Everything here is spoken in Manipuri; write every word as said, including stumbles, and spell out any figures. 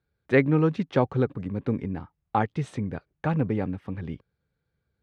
ꯇꯦꯛꯅꯣꯂꯣꯖꯤ ꯆꯥꯎꯈꯠꯂꯛꯄꯒꯤ ꯃꯇꯨꯡ ꯏꯟꯅ ꯑꯥꯔꯇꯤꯁꯁꯤꯡꯗ ꯀꯥꯟꯅꯕ ꯌꯥꯝꯅ ꯐꯪꯍꯜꯂꯤ꯫